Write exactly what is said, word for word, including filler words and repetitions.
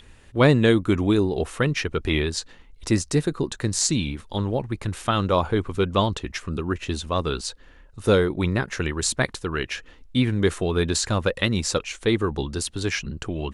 Where no goodwill or friendship appears, it is difficult to conceive on what we can found our hope of advantage from the riches of others, though we naturally respect the rich even before they discover any such favourable disposition towards